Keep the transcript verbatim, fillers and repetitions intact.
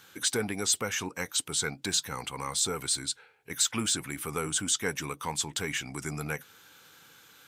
extending a special X percent discount on our services exclusively for those who schedule a consultation within the next